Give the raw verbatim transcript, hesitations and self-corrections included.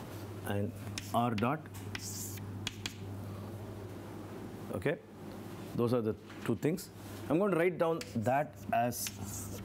and R dot. Okay, those are the two things. I'm going to write down that as